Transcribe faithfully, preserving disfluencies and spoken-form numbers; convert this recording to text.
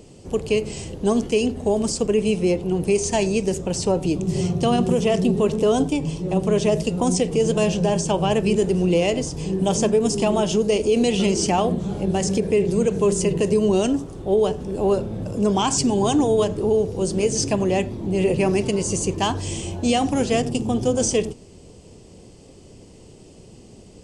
porque não tem como sobreviver, não vê saídas para a sua vida. Então é um projeto importante, é um projeto que com certeza vai ajudar a salvar a vida de mulheres. Nós sabemos que é uma ajuda emergencial, mas que perdura por cerca de um ano, ou, ou no máximo um ano, ou, ou os meses que a mulher realmente necessitar. E é um projeto que com toda certeza